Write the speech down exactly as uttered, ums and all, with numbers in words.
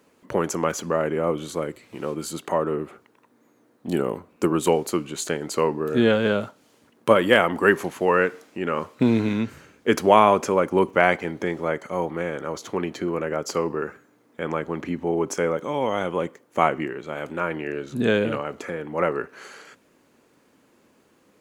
points in my sobriety, I was just like, you know, this is part of, you know, the results of just staying sober. Yeah, yeah. But yeah, I'm grateful for it, you know. Mm-hmm. It's wild to like look back and think like, oh man, I was twenty-two when I got sober. And like when people would say like, oh, I have like five years, I have nine years, yeah, you yeah. know, I have ten, whatever.